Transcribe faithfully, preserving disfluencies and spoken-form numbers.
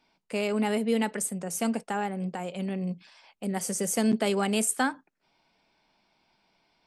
que una vez vi una presentación que estaba en, en, un, en la Asociación Taiwanesa